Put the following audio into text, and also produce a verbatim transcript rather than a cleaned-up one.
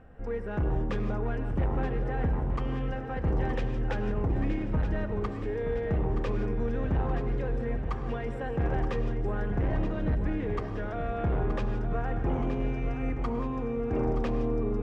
Remember one step at a time, life at the journey. I know we for the bullshit. Olungulu lawa di jote, my sangarate. One day I'm gonna be a star. But